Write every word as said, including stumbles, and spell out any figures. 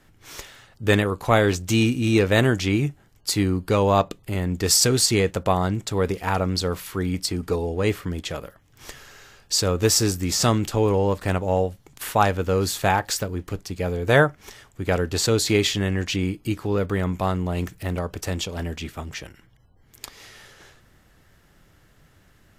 Then it requires dE of energy to go up and dissociate the bond to where the atoms are free to go away from each other. So this is the sum total of kind of all five of those facts that we put together there. We got our dissociation energy, equilibrium bond length, and our potential energy function.